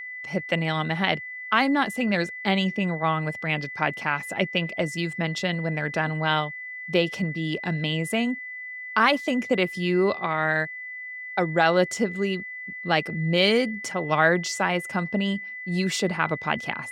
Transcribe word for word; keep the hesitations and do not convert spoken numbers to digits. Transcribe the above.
hit the nail on the head. I'm not saying there's anything wrong with branded podcasts. I think, as you've mentioned, when they're done well, they can be amazing. I think that if you are a relatively like mid to large size company, you should have a podcast.